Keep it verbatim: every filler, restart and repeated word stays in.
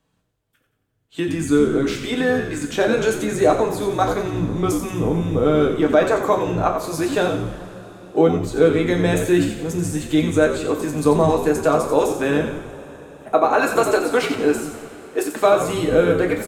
Hier diese äh, Spiele, diese Challenges, die sie ab und zu machen müssen, um äh, ihr Weiterkommen abzusichern. Und äh, regelmäßig müssen sie sich gegenseitig aus diesem Sommerhaus der Stars auswählen. Aber alles, was dazwischen ist, ist quasi, äh, da gibt es